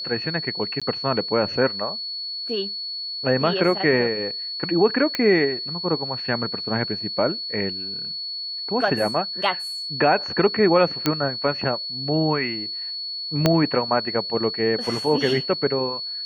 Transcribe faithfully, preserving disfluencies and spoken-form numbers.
traiciones que cualquier persona le puede hacer, ¿no? Sí, Además, sí, creo exacto. que, creo- igual creo que, no me acuerdo cómo se llama el personaje principal, el, ¿cómo se Guts, llama? Guts. Guts, creo que igual ha sufrido una infancia muy, muy traumática por lo que, por lo poco que he Sí, visto, pero